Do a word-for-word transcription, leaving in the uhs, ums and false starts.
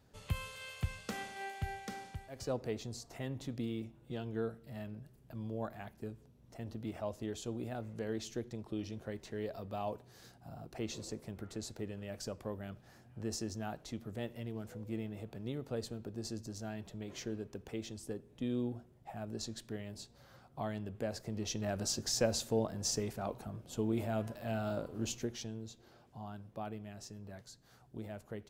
X L patients tend to be younger and more active, tend to be healthier, so we have very strict inclusion criteria about uh, patients that can participate in the X L program. This is not to prevent anyone from getting a hip and knee replacement, but this is designed to make sure that the patients that do have this experience are in the best condition to have a successful and safe outcome. So we have uh, restrictions on body mass index. We have criteria